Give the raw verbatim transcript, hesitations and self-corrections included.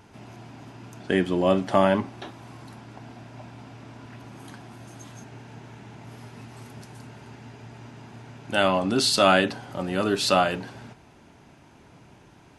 Saves a lot of time. Now on this side, on the other side,